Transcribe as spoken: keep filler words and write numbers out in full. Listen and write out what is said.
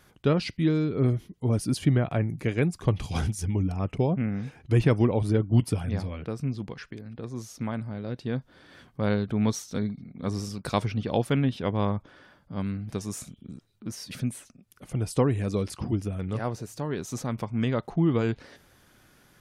Das Spiel, äh, oh, es ist vielmehr ein Grenzkontrollensimulator, mhm. welcher wohl auch sehr gut sein ja, soll. Ja, das ist ein super Spiel. Das ist mein Highlight hier, weil du musst, äh, also es ist grafisch nicht aufwendig, aber ähm, das ist, ist ich finde es... Von der Story her soll es cool sein, ne? Ja, was der Story ist, es ist einfach mega cool, weil